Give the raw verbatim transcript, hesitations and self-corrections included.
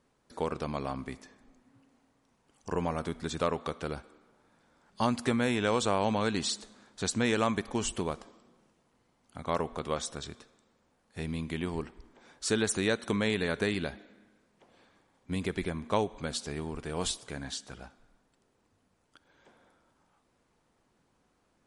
kordama lambid. Rumalad ütlesid arukatele: andke meile osa oma õlist, sest meie lambid kustuvad. Aga arukad vastasid: ei mingil juhul, sellest ei jätku meile ja teile. Minge pigem kaupmeeste juurde ja ostke nendele.